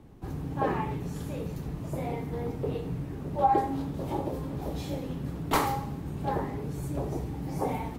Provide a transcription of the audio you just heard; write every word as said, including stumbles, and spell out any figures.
five, six, seven, eight. One, two, three, four, five, six, seven.